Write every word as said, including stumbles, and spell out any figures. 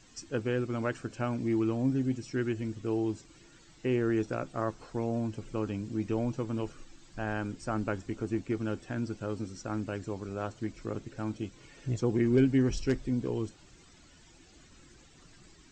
available in Wexford Town, we will only be distributing to those areas that are prone to flooding. We don't have enough um, sandbags because we've given out tens of thousands of sandbags over the last week throughout the county. Yeah. So we will be restricting those